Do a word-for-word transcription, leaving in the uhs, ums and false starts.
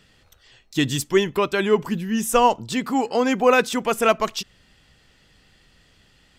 qui est disponible quant à lui au prix de huit cents. Du coup, on est bon là-dessus, on passe à la partie.